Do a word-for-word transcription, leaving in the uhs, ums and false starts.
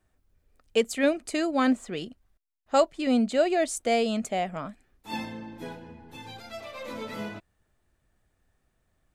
It's room two one three. Hope you enjoy your stay in Tehran.